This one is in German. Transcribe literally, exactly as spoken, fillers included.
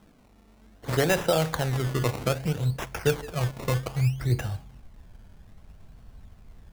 Jennifer kann sich jedoch retten und trifft auf Bob und Peter.